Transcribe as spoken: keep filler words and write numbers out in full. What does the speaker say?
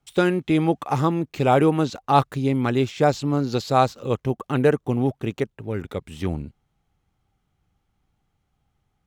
ہندوستٲنی ٹیمُک اَہَم کھلاڑیو منٛز اکھ ییٚمۍ ملائیشیاہَس منٛز زٕساس أٹھُک انڈر کنُۄہُ کرکٹ ورلڈ کپ زیوٗن۔